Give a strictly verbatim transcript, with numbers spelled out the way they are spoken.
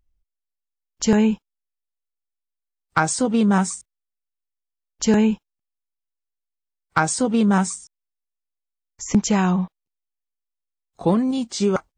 chơi, 遊びます chơi, 遊びます xin chào, こんにちは